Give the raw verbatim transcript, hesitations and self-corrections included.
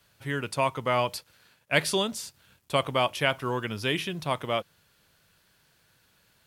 here to talk about excellence, talk about chapter organization, talk about